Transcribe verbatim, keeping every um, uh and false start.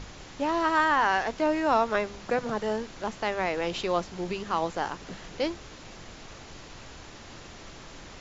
Yeah, I tell you ah, my grandmother last time right when she was moving house ah, then